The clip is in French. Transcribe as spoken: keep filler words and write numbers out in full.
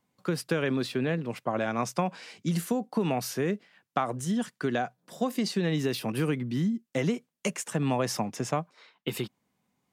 coaster émotionnel dont je parlais à l'instant, il faut commencer par dire que la professionnalisation du rugby, elle est extrêmement récente, c'est ça ? Effectivement.